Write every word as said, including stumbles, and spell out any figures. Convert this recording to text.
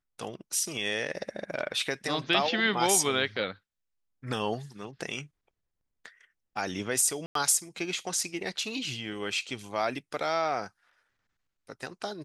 Então, assim, é. Acho que é Não tem tentar o time bobo, né, máximo. cara? Não, não tem. Ali vai ser o máximo que eles conseguirem atingir. Eu acho que vale para para tentar.